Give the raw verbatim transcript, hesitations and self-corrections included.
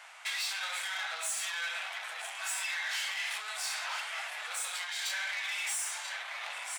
Ich bin dafür, dass hier die Bundesliga gespielt wird. Das ist natürlich Champions League.